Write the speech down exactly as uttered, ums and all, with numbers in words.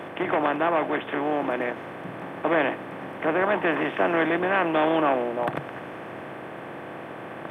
chi comandava questi uomini. Va bene, praticamente si stanno eliminando a uno a uno.